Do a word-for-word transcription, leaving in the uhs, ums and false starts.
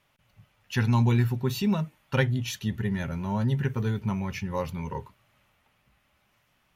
Чернобыль и Фукусима — трагические примеры, но они преподают нам очень важный урок.